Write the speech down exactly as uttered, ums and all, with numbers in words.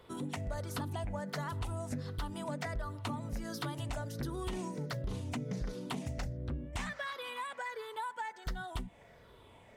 But it's not like waterproof. I mean, what I don't confuse when it comes to you. Nobody, nobody, nobody know